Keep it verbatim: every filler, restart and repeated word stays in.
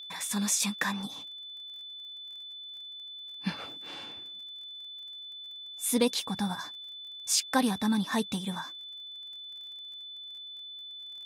その瞬間に。すべきことはしっかり頭に入っているわ。